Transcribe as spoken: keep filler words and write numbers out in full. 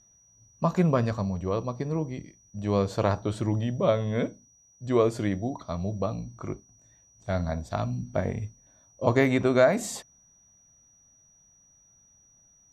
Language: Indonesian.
Makin banyak kamu jual, makin rugi. Jual seratus rugi banget, jual seribu kamu bangkrut. Jangan sampai. Oke gitu guys.